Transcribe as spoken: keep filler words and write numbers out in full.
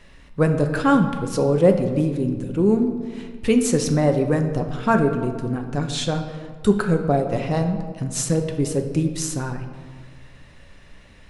When the Count was already leaving the room, Princess Mary went up hurriedly to Natasha, took her by the hand, and said with a deep sigh,